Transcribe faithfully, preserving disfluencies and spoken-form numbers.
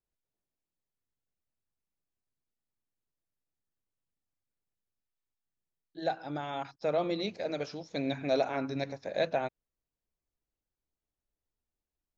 لا، مع احترامي ليك، انا بشوف ان احنا لا عندنا كفاءات.